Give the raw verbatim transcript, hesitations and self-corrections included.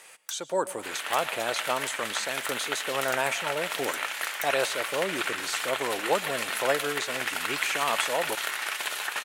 Support for this podcast comes from San Francisco International Airport. At S F O, you can discover award-winning flavors and unique shops all before